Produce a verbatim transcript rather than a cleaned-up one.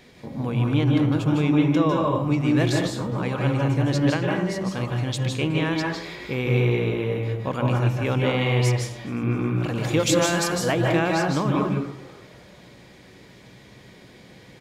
Movimiento, ¿no? Es un movimiento muy diverso, ¿no? Hay organizaciones grandes, organizaciones pequeñas, eh, organizaciones mmm, religiosas, laicas, ¿no?